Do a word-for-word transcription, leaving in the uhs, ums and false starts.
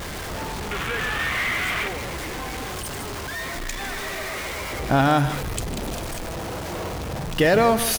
Uh, get off